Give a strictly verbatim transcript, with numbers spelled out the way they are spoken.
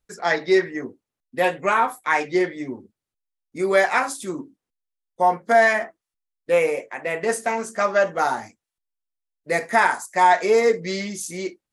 I gave you, the graph I gave you, you were asked to compare the, the distance covered by the cars, car A, B, C,